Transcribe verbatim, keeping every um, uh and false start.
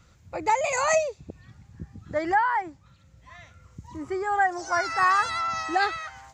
Pagdali, oy! Dayloy! Sinsiyo rin mong kwarta? La!